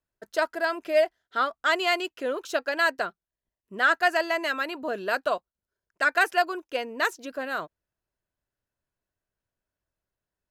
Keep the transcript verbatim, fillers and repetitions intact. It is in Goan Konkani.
चक्रम खेळ हांव आनी आनी खेळूंक शकना आतां. नाका जाल्ल्या नेमांनी भरला तो, ताकाच लागून केन्नाच जिखना हांव.